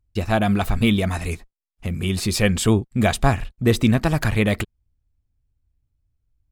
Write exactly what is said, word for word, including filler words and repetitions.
Lladar amb la família a Madrid. En mil sis-cents u, Gaspar, destinat a la carrera eclesiàstica,